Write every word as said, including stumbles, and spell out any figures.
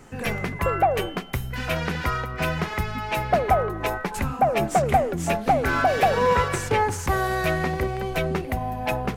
What's your sign, love?